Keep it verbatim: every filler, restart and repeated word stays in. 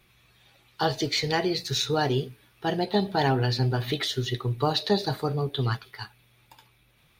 Els diccionaris d'usuari permeten paraules amb afixos i compostes de forma automàtica.